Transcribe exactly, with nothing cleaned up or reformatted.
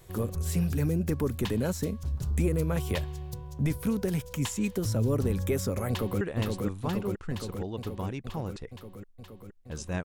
simplemente porque te nace, tiene magia. Disfruta el exquisito sabor del queso Ranco Col- as the vital principle of the body politic, as that